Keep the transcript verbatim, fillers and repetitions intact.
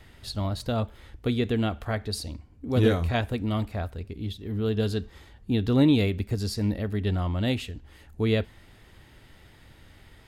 and all that stuff, but yet they're not practicing, whether yeah. Catholic, non-Catholic. It, it really doesn't, you know, delineate because it's in every denomination. Where you have